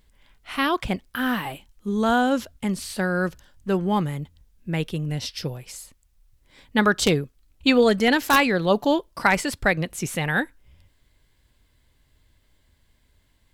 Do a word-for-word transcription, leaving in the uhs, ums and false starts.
How can I love and serve the woman making this choice? Number two, you will identify your local crisis pregnancy center.